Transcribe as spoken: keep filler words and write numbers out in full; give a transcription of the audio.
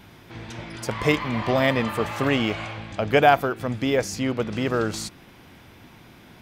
to Peyton Blandon for three. A good effort from B S U, but the Beavers